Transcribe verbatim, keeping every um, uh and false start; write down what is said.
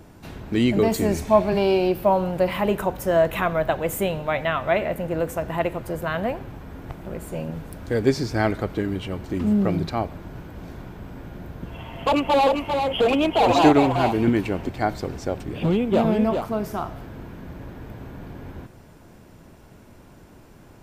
that you go this to? This is probably from the helicopter camera that we're seeing right now, right? I think it looks like the helicopter is landing. That we're seeing. Yeah, this is the helicopter image of the mm. from the top. We still don't have an image of the capsule itself yet. No, not close up.